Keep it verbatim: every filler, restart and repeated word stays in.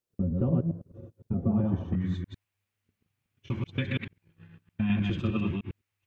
about just use and just a little